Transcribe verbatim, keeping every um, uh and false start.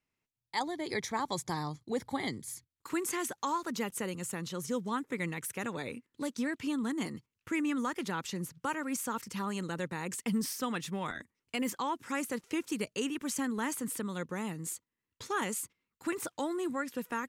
Elevate your travel style with Quince. Quince has all the jet-setting essentials you'll want for your next getaway, like European linen, premium luggage options, buttery soft Italian leather bags, and so much more. And is all priced at fifty to eighty percent less than similar brands. Plus, Quince only works with factories